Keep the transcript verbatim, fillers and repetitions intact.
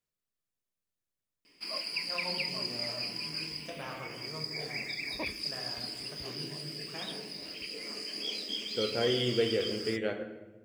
Theo ông thì cách đào hợp lý không hay là là chúng ta thử đi phương pháp khác? Tôi thấy bây giờ công ty ra